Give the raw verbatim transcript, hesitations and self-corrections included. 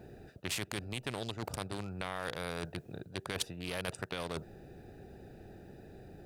Dus je kunt niet een onderzoek gaan doen naar uh, de, de kwestie die jij net vertelde.